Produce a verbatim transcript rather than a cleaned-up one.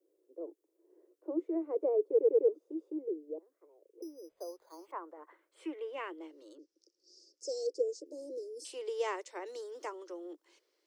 行动，同时还在救救西西里沿海另一艘船上的叙利亚难民。在九十八名叙利亚船民当中，